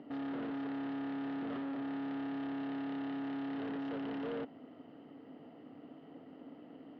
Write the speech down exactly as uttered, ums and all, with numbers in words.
twenty-seven left.